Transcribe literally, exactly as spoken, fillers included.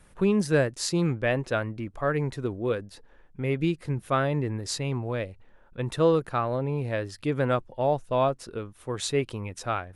Queens that seem bent on departing to the woods may be confined in the same way until the colony has given up all thoughts of forsaking its hive.